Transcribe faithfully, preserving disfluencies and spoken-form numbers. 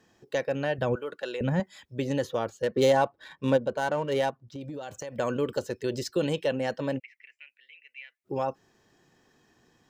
क्या करना है, डाउनलोड कर लेना है बिजनेस व्हाट्सएप। ये आप मैं बता रहा हूँ ना, ये आप जीबी व्हाट्सएप डाउनलोड कर सकते हो। जिसको नहीं करने आता, मैंने डिस्क्रिप्शन पे लिंक दिया, वो आप